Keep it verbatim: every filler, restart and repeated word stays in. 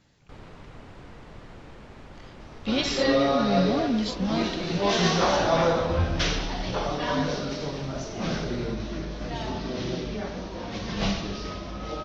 Песня «Мой не знает пути».